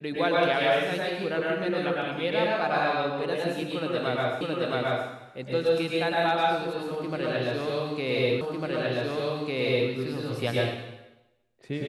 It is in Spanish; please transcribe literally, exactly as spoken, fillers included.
Pero igual que a veces hay que curar primero la primera para volver a seguir con las demás, con las demás. Entonces, ¿qué tal vas con esa última relación que, última relación que es oficial? Sí,